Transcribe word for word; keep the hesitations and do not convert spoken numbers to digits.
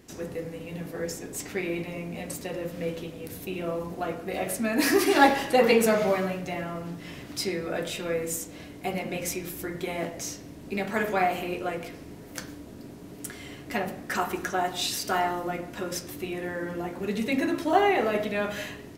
within the universe it's creating, instead of making you feel like the X-Men, like that things are boiling down to a choice, and it makes you forget. You know, part of why I hate like kind of coffee clutch style, like post theater, like what did you think of the play? Like, you know,